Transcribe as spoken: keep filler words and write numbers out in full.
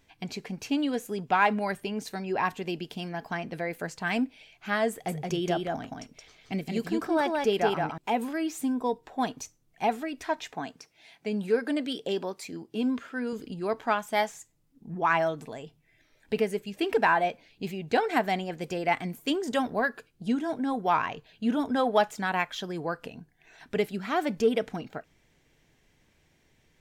and to continuously buy more things from you after they became the client the very first time has a, a data, data point. point. And if and you if can you collect, collect data, data on every single point, every touch point, then you're going to be able to improve your process wildly. Because if you think about it, if you don't have any of the data and things don't work, you don't know why. You don't know what's not actually working. But if you have a data point for